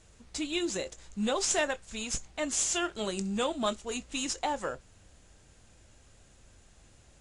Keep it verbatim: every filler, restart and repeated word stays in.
to use it. No setup fees, and certainly no monthly fees ever.